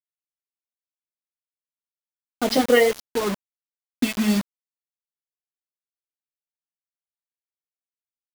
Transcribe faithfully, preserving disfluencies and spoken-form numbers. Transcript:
अच्छा dress code. हुँ, हुँ।